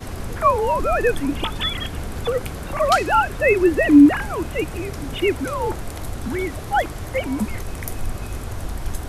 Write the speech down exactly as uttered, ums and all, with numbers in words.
I thought stay with them now, take you, keep no. We fight things.